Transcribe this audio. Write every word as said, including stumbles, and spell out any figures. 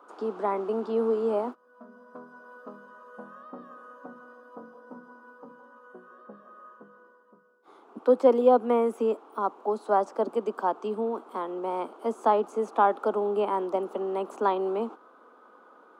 की ब्रांडिंग की हुई है। तो चलिए अब मैं इसे आपको स्वैच करके दिखाती हूँ एंड मैं इस साइड से स्टार्ट करूँगी एंड देन फिर नेक्स्ट लाइन में